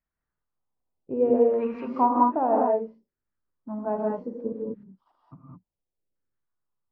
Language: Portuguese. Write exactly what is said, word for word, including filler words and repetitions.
E a gente como faz, não gastasse tudo.